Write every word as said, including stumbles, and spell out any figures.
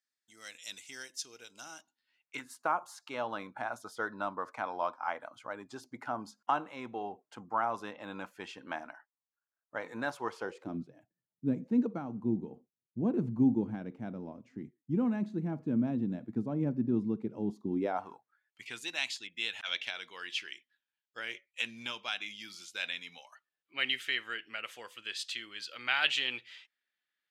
you're an adherent to it or not, it stops scaling past a certain number of catalog items, right? It just becomes unable to browse it in an efficient manner, right? And that's where search comes in. Like, think about Google. What if Google had a catalog tree? You don't actually have to imagine that, because all you have to do is look at old school Yahoo. Because it actually did have a category tree, right? And nobody uses that anymore. My new favorite metaphor for this too is, imagine